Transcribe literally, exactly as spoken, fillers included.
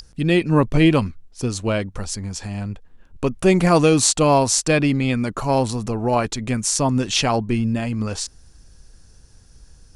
You needn't repeat 'em, says Wegg, pressing his hand. But think how those stars steady me in the cause of the right against some that shall be nameless.